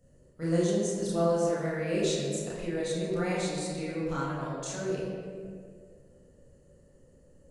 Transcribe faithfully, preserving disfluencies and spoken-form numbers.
Religions, as well as their variations, appear as new branches do upon an old tree.